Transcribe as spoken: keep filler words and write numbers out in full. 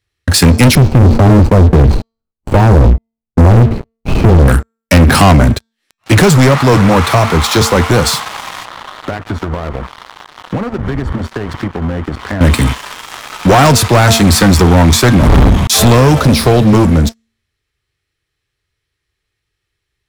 An interesting songs like this, follow, like, share, and comment. Because we upload more topics just like this. Back to survival. One of the biggest mistakes people make is panicking. Wild splashing sends the wrong signal. Slow, controlled movements